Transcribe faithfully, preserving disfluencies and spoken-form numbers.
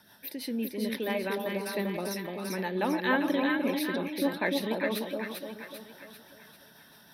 Ze niet in de glijbaan van het zwembad, maar na lang aandringen heeft ze dan toch haar schrik overwonnen.